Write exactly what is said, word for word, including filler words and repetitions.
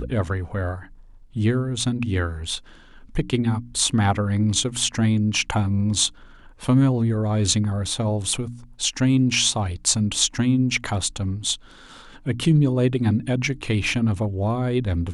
everywhere, years and years, picking up smatterings of strange tongues, familiarizing ourselves with strange sights and strange customs, accumulating an education of a wide and